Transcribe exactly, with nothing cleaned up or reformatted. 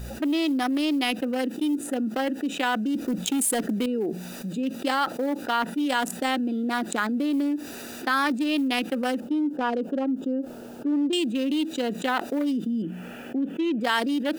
अपने नवे नैटवर्किंग संपर्क शा भी पूछी सकते हो जे क्या वो काफ़ी आस्ते मिलना चाहते हैं तां जे नैटवर्किंग कार्यक्रम च तुंदी जेड़ी चर्चा होई ही उसी जारी रख